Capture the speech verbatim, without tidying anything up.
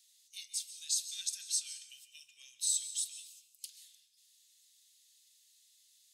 it for this first episode of Oddworld Soulstorm.